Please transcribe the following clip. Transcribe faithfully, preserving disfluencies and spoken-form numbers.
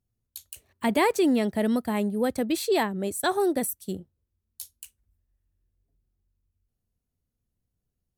A dajin Yankari muka hangi wata bishiya mai tsahon gaske.